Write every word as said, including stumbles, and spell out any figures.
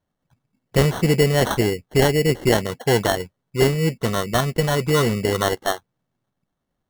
ペンシルベニア州フィラデルフィアの郊外、グレンウッドのランテナイ病院で生まれた。